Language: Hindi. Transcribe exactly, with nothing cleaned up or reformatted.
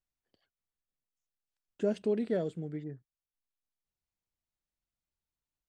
क्या स्टोरी क्या है उस मूवी की?